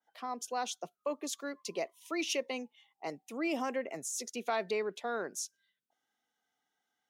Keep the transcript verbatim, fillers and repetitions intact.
com slash the focus group to get free shipping and three hundred sixty-five day returns.